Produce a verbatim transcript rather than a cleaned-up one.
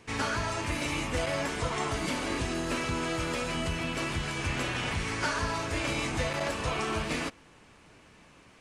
I'll be there for you. I'll be there for you.